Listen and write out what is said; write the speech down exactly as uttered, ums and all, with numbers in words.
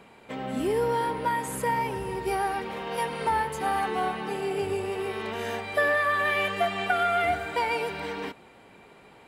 You are my savior in my time of need. Blinded by faith.